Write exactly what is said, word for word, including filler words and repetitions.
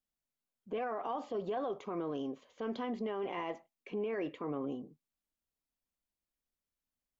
There are also yellow tourmalines, sometimes known as canary tourmaline.